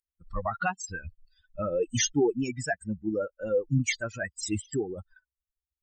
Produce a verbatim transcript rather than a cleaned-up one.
провокация, и что не обязательно было уничтожать села